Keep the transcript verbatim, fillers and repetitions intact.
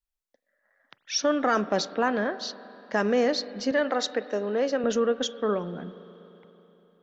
Són rampes planes que a més giren respecte d'un eix a mesura que es prolonguen.